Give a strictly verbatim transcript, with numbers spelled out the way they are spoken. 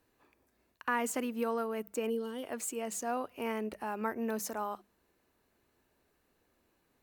I study viola with Danny Lai of C S O and uh, Martin Nosadal